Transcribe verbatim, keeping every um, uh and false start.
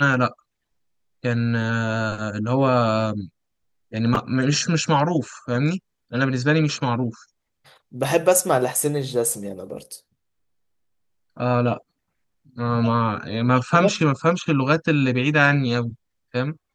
لا، كان آه، اللي هو يعني ما- مش مش معروف، فاهمني؟ انا بالنسبه لي مش معروف. بحب اسمع لحسين الجسمي انا برضه. اه لا، آه ما يعني ما بفهمش ما بفهمش اللغات اللي بعيده عني قوي، فاهم؟